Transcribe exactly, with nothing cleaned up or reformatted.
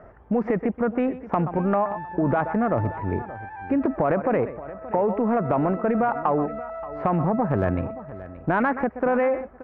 मु सेतिप्रति संपूर्ण उदासीन रही किंतु परे परे कौतूहल दमन करबा आउ संभव हेलानी। नाना क्षेत्र रे